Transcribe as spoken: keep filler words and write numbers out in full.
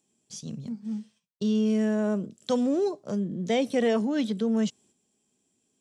сім'ям. Угу. І тому деякі реагують і думають,